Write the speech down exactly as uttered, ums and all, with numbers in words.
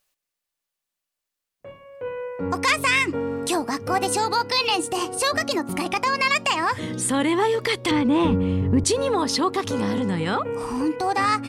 お母さん、今日学校で消防訓練して消火器の使い方を習ったよ。それはよかったわね。うちにも消火器があるのよ。本当だ。